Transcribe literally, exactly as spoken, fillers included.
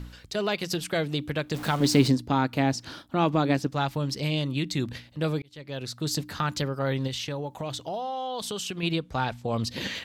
to like and subscribe to the Productive Conversations podcast on all podcasting platforms and YouTube. And don't forget to check out exclusive content regarding this show across all social media platforms.